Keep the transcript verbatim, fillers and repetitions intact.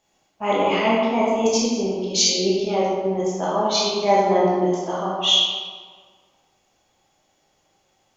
بله، هر کی از یه چیزی میکشه، یکی از دونسته‌هاش، یکی از ندونسته‌هاش.